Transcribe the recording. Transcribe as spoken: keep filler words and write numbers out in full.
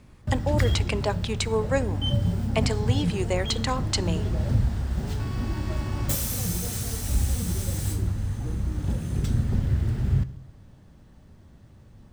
An order to conduct you to a room, and to leave you there to talk to me.